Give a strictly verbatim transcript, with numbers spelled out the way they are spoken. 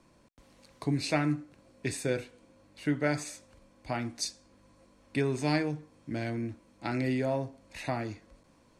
Cwmllan, uthr, rhywbeth, paent, gulddail, mewn, angheuol, rhai.